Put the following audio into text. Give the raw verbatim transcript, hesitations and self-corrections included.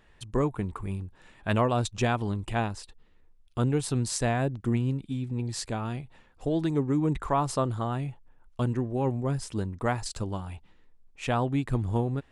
broken, queen, and our last javelin cast. Under some sad green evening sky, holding a ruined cross on high, under warm westland grass to lie, shall we come home